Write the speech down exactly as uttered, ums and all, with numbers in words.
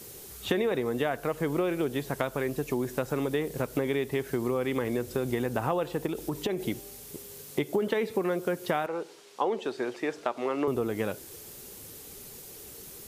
शनिवारी म्हणजे अठरा फेब्रुवारी रोजी सकाळपर्यंतच्या चोवीस तासांमध्ये रत्नागिरी येथे फेब्रुवारी महिन्याचं गेल्या दहा वर्षातील उच्चांकी एकोणचाळीस पूर्णांक चार अंश सेल्सिअस तापमान नोंदवलं गेलं।